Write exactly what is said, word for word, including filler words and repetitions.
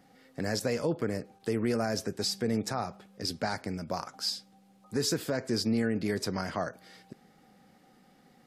and as they open it, they realize that the spinning top is back in the box. This effect is near and dear to my heart.